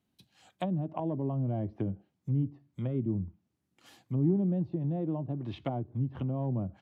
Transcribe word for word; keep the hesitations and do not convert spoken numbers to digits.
En het allerbelangrijkste, niet meedoen. Miljoenen mensen in Nederland hebben de spuit niet genomen.